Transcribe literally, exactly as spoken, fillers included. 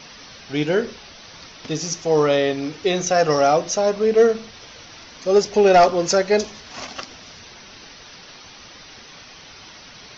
reader. This is for an inside or outside reader. So let's pull it out one second.